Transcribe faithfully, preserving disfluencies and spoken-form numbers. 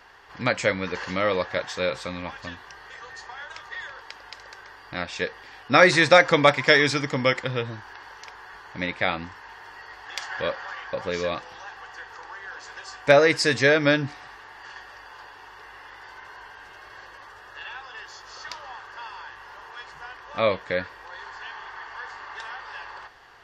I might try him with the Chimera lock actually, that's on and off on. Ah shit. Now he's used that comeback, he can't use the other comeback. I mean he can. But hopefully he won't. Belly to German. Oh, okay.